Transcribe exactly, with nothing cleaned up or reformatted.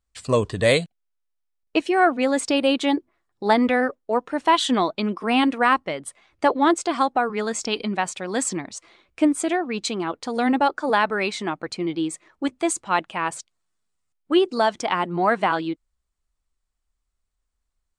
flow today? If you're a real estate agent, lender, or professional in Grand Rapids that wants to help our real estate investor listeners, consider reaching out to learn about collaboration opportunities with this podcast. We'd love to add more value